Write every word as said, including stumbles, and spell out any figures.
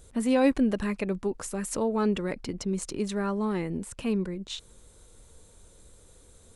As he opened the packet of books, I saw one directed to Mister Israel Lyons, Cambridge.